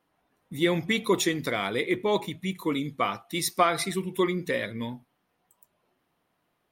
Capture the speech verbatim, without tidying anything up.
Vi è un picco centrale e pochi piccoli impatti sparsi su tutto l'interno.